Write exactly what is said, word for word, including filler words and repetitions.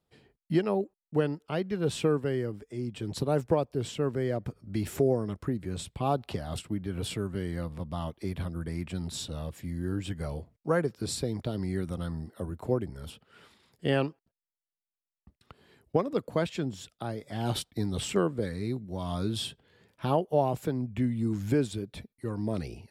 You know, when I did a survey of agents, and I've brought this survey up before in a previous podcast, we did a survey of about eight hundred agents uh, a few years ago, right at the same time of year that I'm uh, recording this. And one of the questions I asked in the survey was, how often do you visit your money?